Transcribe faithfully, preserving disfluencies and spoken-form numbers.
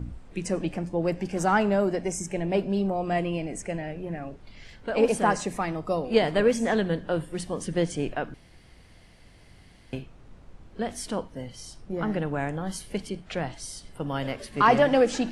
be totally comfortable with, because I know that this is going to make me more money and it's going to, you know, but also, if that's your final goal. Yeah, there is an element of responsibility. Uh, let's stop this. Yeah. I'm going to wear a nice fitted dress for my next video. I don't know if she